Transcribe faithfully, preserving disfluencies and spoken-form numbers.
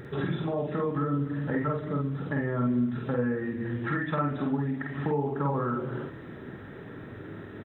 Two small children, a husband, and a three times a week full color